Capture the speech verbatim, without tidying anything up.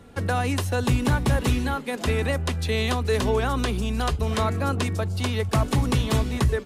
Die Salina Kareena के तेरे पिछे आउंदे होया महीना तू नागां दी बच्ची काबू नहीं आउंदी।